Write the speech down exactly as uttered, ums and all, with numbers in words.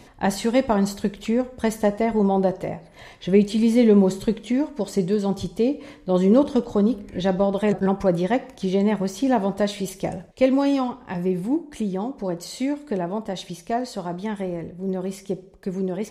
assurée par une structure, prestataire ou mandataire. Je vais utiliser le mot structure pour ces deux entités. Dans une autre chronique, j'aborderai l'emploi direct qui génère aussi l'avantage fiscal. Quels moyens avez-vous, client, pour être sûr que l'avantage fiscal sera bien réel ? Vous ne risquez, que vous ne risquez